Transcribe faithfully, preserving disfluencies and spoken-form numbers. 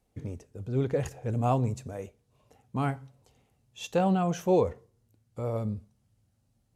niet. Dat bedoel ik echt helemaal niet mee. Maar stel nou eens voor, um,